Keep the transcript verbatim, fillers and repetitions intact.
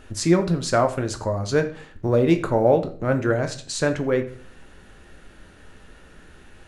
Sealed himself in his closet, Milady called, undressed, sent away